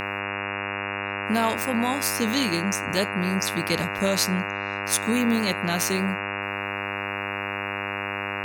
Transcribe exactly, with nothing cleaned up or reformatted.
Now, for most civilians, that means we get a person screaming at nothing